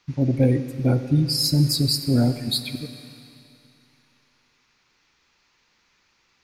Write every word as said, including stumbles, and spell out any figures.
The debate about these senses throughout history.